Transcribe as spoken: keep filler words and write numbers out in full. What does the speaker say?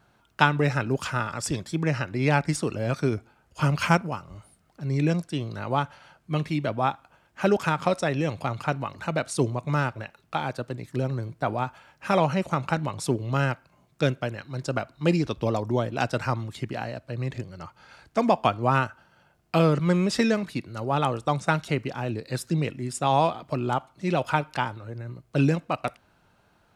การบริหารลูกค้าสิ่งที่บริหารได้ยากที่สุดเลยก็คือความคาดหวังอันนี้เรื่องจริงนะว่าบางทีแบบว่าถ้าลูกค้าเข้าใจเรื่องความคาดหวังถ้าแบบสูงมากๆเนี่ยก็อาจจะเป็นอีกเรื่องนึงแต่ว่าถ้าเราให้ความคาดหวังสูงมากเกินไปเนี่ยมันจะแบบไม่ดีต่อตัวเราด้วยและอาจจะทำ เค พี ไอ ไปไม่ถึงเนาะต้องบอกก่อนว่าเออมันไม่ใช่เรื่องผิดนะว่าเราจะต้องสร้าง เค พี ไอ หรือ estimate result ผลลัพธ์ที่เราคาดการณ์ไว้นั้นเป็นเรื่องปกติ